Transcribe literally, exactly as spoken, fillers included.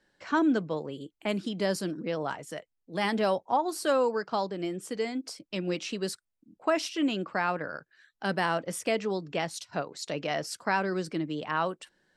become the bully, and he doesn't realize it. Lando also recalled an incident in which he was questioning Crowder about a scheduled guest host. I guess Crowder was going to be out